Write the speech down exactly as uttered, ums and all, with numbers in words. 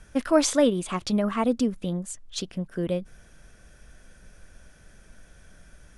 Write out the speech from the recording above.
Of course ladies have to know how to do things, she concluded.